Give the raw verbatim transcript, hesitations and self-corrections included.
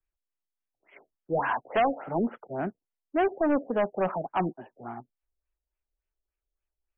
Ja, het zelf romsklean, meestal is ze dat troch har amtens dwaan.